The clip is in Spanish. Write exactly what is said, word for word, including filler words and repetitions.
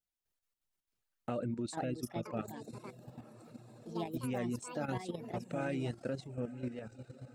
Ah, en busca de su papá. Y ahí está su papá y entra su familia.